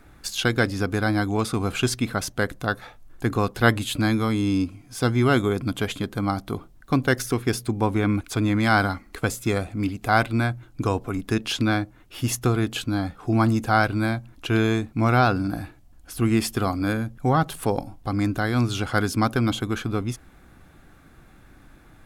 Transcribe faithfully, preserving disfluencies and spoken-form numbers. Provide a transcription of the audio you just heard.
strzegać zabierania głosu we wszystkich aspektach tego tragicznego i zawiłego jednocześnie tematu. Kontekstów jest tu bowiem co niemiara. Kwestie militarne, geopolityczne, historyczne, humanitarne czy moralne. Z drugiej strony łatwo, pamiętając, że charyzmatem naszego środowiska